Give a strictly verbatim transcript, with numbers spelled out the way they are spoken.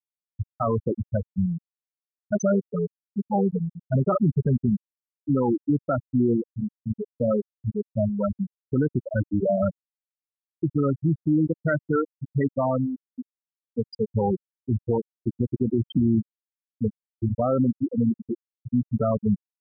how certain questions as I was evolving. And it got me to thinking, you know, with that feel and yourself and this kind of working, prolific as you are, is there, do you feel the pressure to take on this so-called important, significant issues, the environment, I mean, decent albums,